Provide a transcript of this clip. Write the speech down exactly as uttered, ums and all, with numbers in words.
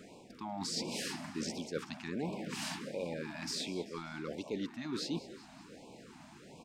des études africaines, euh, sur euh, leur vitalité aussi.